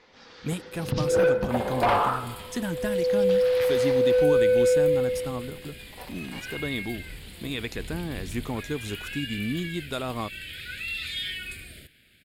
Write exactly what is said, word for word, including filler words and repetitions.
Mais quand vous pensez à votre premier compte bancaire, tu sais, dans le temps à l'école, vous faisiez vos dépôts avec vos cents dans la petite enveloppe, là. Hum, c'était bien beau. Mais avec le temps, ce vieux compte-là vous a coûté des milliers de dollars en